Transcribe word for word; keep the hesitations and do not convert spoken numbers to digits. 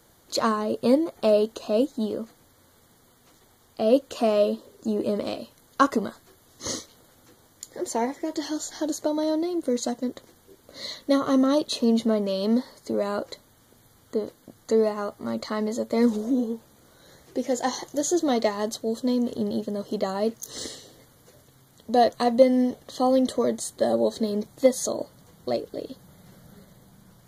H I M A K U A K U M A. Akuma. I'm sorry, I forgot to how to spell my own name for a second. Now, I might change my name throughout the throughout my time as a therapist, because I, this is my dad's wolf name, and even though he died. But I've been falling towards the wolf name Thistle lately.